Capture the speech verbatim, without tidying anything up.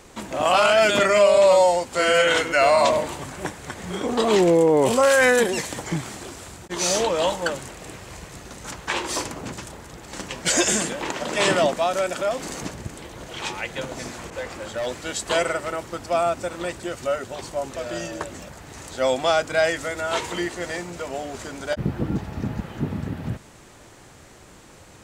Uit Rotterdam. Oh. Nee. Ik ben mooi, man. Dat ken je wel, Boudewijn de Groot? Ja, ik heb het in de tekst. Zo te sterven op het water met je vleugels van papier. Zomaar drijven naar vliegen in de wolken.